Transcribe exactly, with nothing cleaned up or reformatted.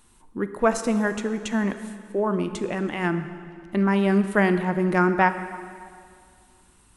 requesting her to return it for me to M M, and my young friend having gone back